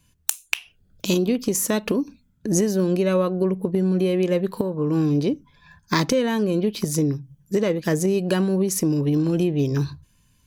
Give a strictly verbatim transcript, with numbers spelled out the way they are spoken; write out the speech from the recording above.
Enjuki ssatu zizungira waggulu ku bimuli ebirabika obulungi ate era ng'enjuki zino zirabika ziyigga mubisi mu bimuli bino.